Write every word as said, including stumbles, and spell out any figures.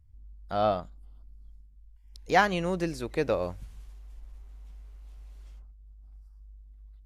اه يعني نودلز وكده اه.